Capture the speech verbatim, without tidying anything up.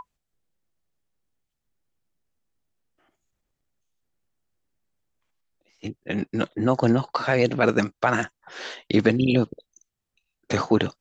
Sí, eh, No, no conozco a Javier Bardempana y Penélope, te juro.